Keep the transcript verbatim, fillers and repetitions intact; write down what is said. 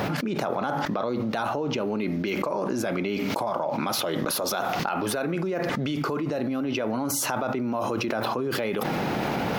می تواند برای ده ها جوان بیکار زمینه کار را مساعد بسازد. ابوذر میگوید بیکاری در میان جوانان سبب مهاجرت های غیر